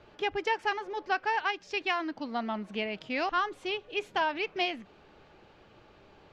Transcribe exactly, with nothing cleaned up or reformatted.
Yapacaksanız mutlaka ayçiçek yağını kullanmanız gerekiyor. Hamsi, istavrit, mezgit.